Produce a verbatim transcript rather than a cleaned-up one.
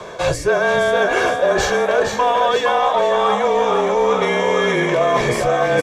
حسين اشرب مويه عيوني يا حسين.